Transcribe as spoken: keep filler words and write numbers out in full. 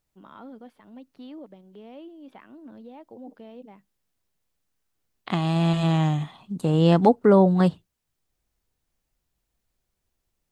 mở rồi có sẵn máy chiếu và bàn ghế sẵn nữa, giá cũng ok ấy bà. À, vậy book luôn đi.